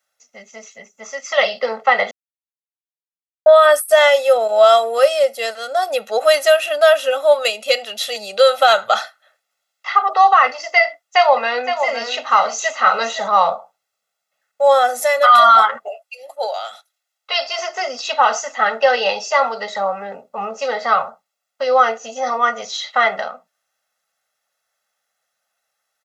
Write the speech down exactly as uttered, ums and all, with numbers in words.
只只只只是吃了一顿饭的。哇塞，有啊，我也觉得。那你不会就是那时候每天只吃一顿饭吧？差不多吧，就是在在我们自己去跑市场的时候。哇塞，那真的好辛苦啊！呃、对，就是自己去跑市场调研项目的时候，我们我们基本上会忘记，经常忘记吃饭的。